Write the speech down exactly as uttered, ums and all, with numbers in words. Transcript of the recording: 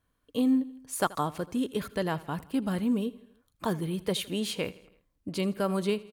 ان ثقافتی اختلافات کے بارے میں قدرے تشویش ہے جن کا مجھے